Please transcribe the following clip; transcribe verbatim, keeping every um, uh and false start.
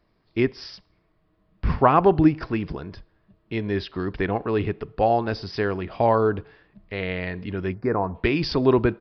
It's probably Cleveland in this group. They don't really hit the ball necessarily hard, and, you know, they get on base a little bit